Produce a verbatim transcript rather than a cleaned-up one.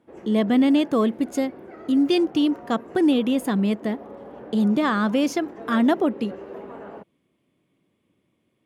ലെബനനെ തോൽപ്പിച്ച് Indian team cup നേടിയ സമയത്ത് എന്റെ ആവേശം അണപൊട്ടി.